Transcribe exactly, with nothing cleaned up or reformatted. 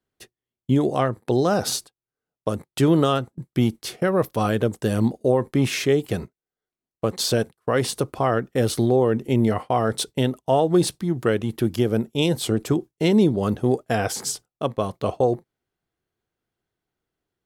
You are blessed, but do not be terrified of them or be shaken, but set Christ apart as Lord in your hearts and always be ready to give an answer to anyone who asks about the hope